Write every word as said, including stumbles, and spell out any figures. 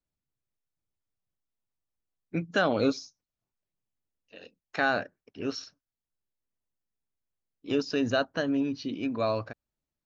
Então, eu, cara, eu, eu sou exatamente igual, cara.